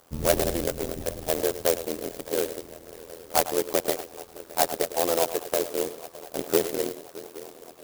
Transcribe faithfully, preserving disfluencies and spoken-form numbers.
We're going to be looking at tender safety and security, how to equip it, how to get on and off its safely, and crucially,